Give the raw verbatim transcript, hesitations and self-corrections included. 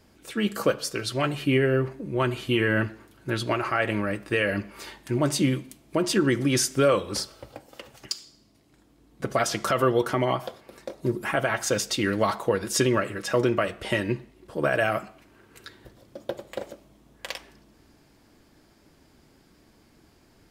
three clips. There's one here, one here, and there's one hiding right there. And once you once you release those, the plastic cover will come off. You have access to your lock core that's sitting right here. It's held in by a pin. Pull that out.